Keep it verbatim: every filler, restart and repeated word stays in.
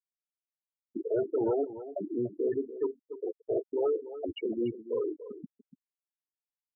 He also wrote and illustrated books of folklore and Chinese stories.